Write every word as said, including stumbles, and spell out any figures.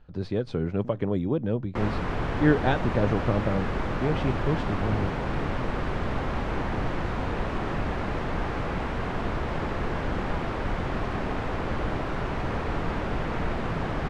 this yet, so there's no fucking way you would know because you're at the casual compound. We actually hosted one here.